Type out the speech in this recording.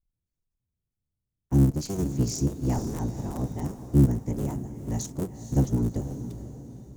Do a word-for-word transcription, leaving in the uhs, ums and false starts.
Al mateix edifici hi ha una altra obra inventariada, l'escut dels Montagut.